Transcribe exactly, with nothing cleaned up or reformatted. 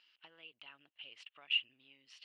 I laid down the paste brush and mused.